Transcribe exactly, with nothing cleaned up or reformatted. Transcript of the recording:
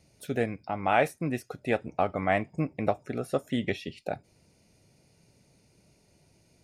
Zu den am meisten diskutierten Argumenten in der Philosophiegeschichte.